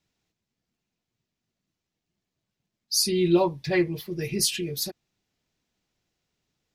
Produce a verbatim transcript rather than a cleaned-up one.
See log table for the history of such.